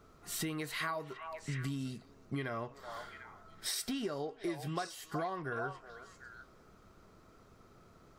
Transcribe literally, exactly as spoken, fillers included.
seeing as how the, the you know, steel is much stronger